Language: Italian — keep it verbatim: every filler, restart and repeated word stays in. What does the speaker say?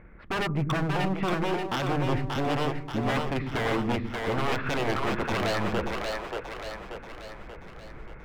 Spero di convincervi ad investire i vostri soldi e non lasciare nel conto corrente.